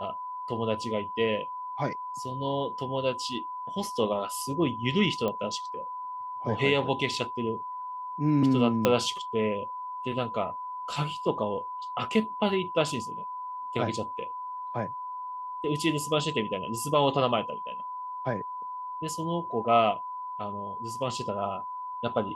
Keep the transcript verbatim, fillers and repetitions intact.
友達がいて、はい、その友達、ホストがすごい緩い人だったらしくて、もう部屋ボケしちゃってる人だったらしくて、で、なんか、鍵とかを開けっぱで行ったらしいんですよね。手掛けちゃって。はい。はい、で、うちで留守番しててみたいな、留守番を頼まれたみたいな。はい。で、その子が、あの、留守番してたら、やっぱり